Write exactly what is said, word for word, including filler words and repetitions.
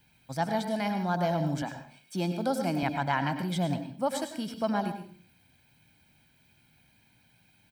O zavraždeného mladého muža. Tieň podozrenia padá na tri ženy. Vo všetkých pomaly